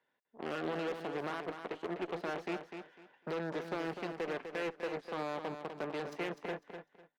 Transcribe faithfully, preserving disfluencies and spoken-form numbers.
un universo de Marvel, por ejemplo, cosas así, donde son gente perfecta, que se comportan bien siempre.